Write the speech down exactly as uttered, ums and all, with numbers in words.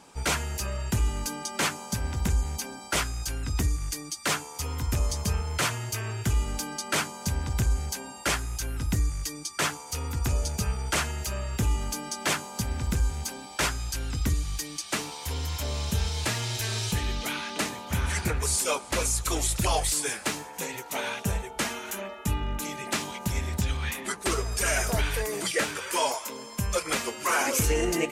What's up, West Coast Boston? Let it ride, let it ride. Get into it, get into it. We put them down, we at the bar. Another round.